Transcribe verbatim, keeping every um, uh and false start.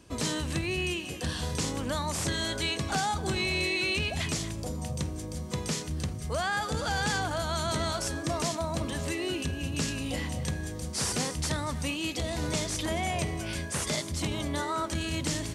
de vie où l'on se dit oh oui. Oh, oh, oh, ce moment de vie, cette envie de Nestlé, c'est une envie de